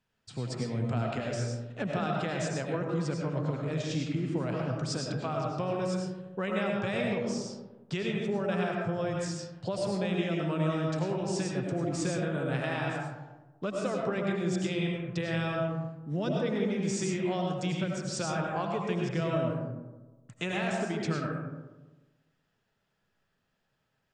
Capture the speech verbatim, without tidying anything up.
Sports Gambling Podcast and Podcast Network. Use that promo code S G P for a one hundred percent deposit bonus. Right now, Bengals getting four and a half points, plus one eighty on the money line, total sitting at forty-seven and a half. Let's start breaking this game down. One thing we need to see on the defensive side, I'll get things going. It has to be Turner.